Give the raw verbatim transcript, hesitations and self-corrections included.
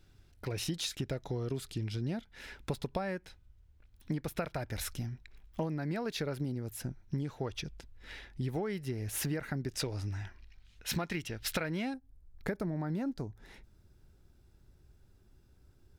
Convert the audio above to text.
классический такой русский инженер, поступает не по-стартаперски. Он на мелочи размениваться не хочет. Его идея сверхамбициозная. Смотрите, в стране к этому моменту